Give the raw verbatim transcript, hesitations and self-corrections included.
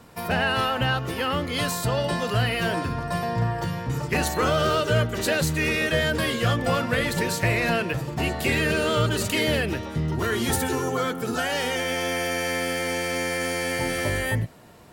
Found out the youngest sold the land. His brother protested and the young one raised his hand. He killed his kin where he used to work the land.